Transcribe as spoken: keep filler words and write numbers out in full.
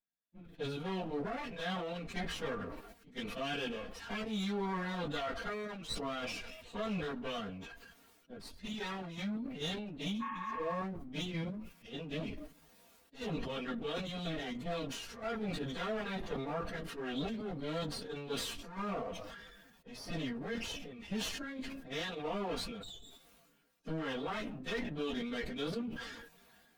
is available right now on Kickstarter. You can find it at tinyurl.com slash Plunderbund. That's P L U N D E R B U N D. In Plunderbund, you lead a guild striving to dominate the market for illegal goods in the Sprawl, a city rich in history and lawlessness. Through a light deck-building mechanism,